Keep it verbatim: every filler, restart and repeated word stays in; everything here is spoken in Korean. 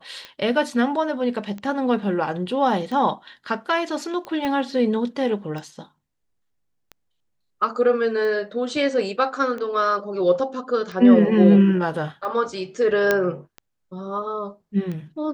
애가 지난번에 보니까 배 타는 걸 별로 안 좋아해서 가까이서 스노클링 할 수 있는 호텔을 골랐어. 아, 그러면은 도시에서 이 박 하는 동안 거기 워터파크 음, 음, 다녀오고, 음, 맞아. 나머지 이틀은, 아, 음. 어,